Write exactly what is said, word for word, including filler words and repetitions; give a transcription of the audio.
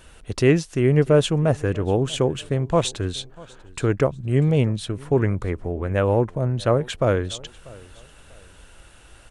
It is the universal method of all sorts of impostors to adopt new means of fooling people when their old ones are exposed.